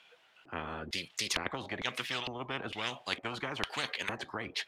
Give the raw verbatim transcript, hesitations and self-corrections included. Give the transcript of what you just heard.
Uh, D, D tackles getting up the field a little bit as well. Like those guys are quick, and that's great.